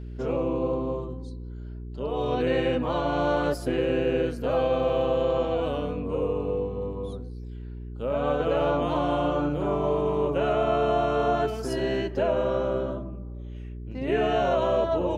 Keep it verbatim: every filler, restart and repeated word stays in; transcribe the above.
Tolemases dangos, kadamano dasitam, diabo